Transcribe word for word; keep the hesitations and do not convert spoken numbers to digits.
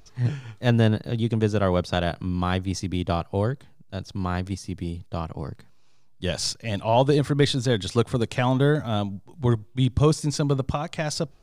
And then you can visit our website at my v c b dot org. That's my v c b dot org. Yes, and all the information is there. Just look for the calendar. Um, we'll be posting some of the podcasts up